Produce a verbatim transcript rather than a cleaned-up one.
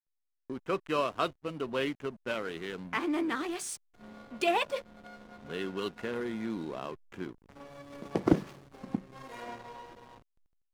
who took your husband away to bury him. Ananias? Dead? They will carry you out, too.